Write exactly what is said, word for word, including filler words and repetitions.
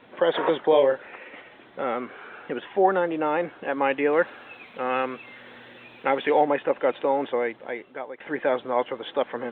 press with this blower. Um, it was four ninety-nine at my dealer. Um, obviously, all my stuff got stolen, so I, I got like three thousand dollars worth of stuff from him.